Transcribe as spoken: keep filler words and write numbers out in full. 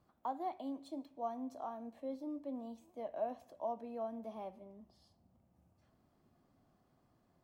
Other ancient ones are imprisoned beneath the earth or beyond the heavens.